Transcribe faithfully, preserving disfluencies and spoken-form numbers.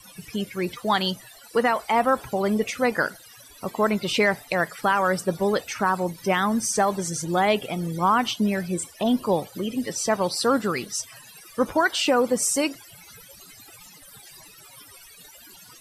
the P three twenty without ever pulling the trigger. According to Sheriff Eric Flowers, the bullet traveled down Seldis' leg and lodged near his ankle, leading to several surgeries. Reports show the Sig